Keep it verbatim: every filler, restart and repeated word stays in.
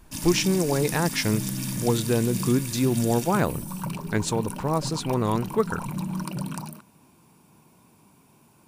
Pushing away action was then a good deal more violent, and so the process went on quicker.